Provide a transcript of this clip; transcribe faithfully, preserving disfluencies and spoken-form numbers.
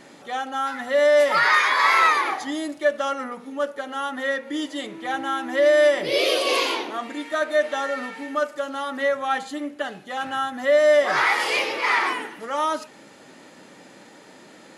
क्या नाम है? चीन के दारुल हुकूमत का नाम है बीजिंग। क्या नाम है? बीजिंग। अमेरिका के दारुल हुकूमत का नाम है वाशिंगटन। क्या नाम है? फ्रांस